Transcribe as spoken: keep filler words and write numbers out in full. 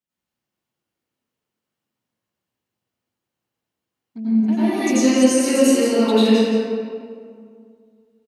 嗯，哎，这个这个其实我觉得